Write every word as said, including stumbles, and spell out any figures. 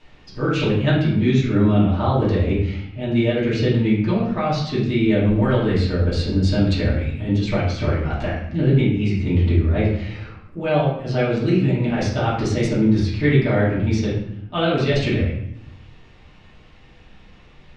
It's a virtually empty newsroom on a holiday, and the editor said to me, go across to the uh, Memorial Day service in the cemetery and just write a story about that. You know, that'd be an easy thing to do, right? Well, as I was leaving, I stopped to say something to the security guard, and he said, oh, that was yesterday.